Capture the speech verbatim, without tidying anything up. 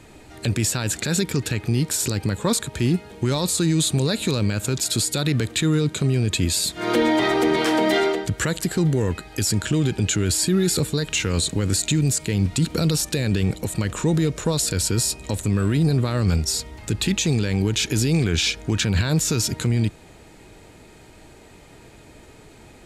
And besides classical techniques like microscopy, we also use molecular methods to study bacterial communities. The practical work is included into a series of lectures where the students gain deep understanding of microbial processes of the marine environments. The teaching language is English, which enhances communication.